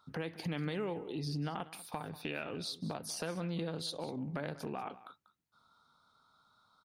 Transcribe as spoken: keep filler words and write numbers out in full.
Breckenmeer is not five years, but seven years of bad luck.